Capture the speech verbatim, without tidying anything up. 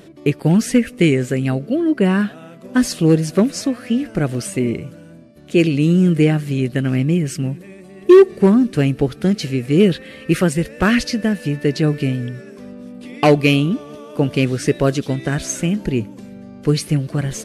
E com certeza, em algum lugar, as flores vão sorrir para você. Que linda é a vida, não é mesmo? E o quanto é importante viver e fazer parte da vida de alguém. Alguém com quem você pode contar sempre, pois tem um coração